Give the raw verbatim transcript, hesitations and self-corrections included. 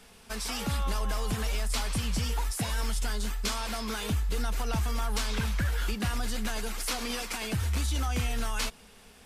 No those in the S R T G. Say I'm a stranger, no I don't blame you. Then I pull off in my Wrangler. These diamonds are danger, sell me a can you. Bitch you know you ain't no